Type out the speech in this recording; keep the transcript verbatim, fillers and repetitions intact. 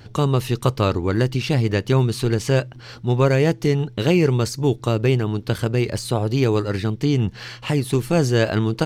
قام في قطر، والتي شهدت يوم الثلاثاء مباريات غير مسبوقة بين منتخبي السعودية والأرجنتين، حيث فاز المنتخب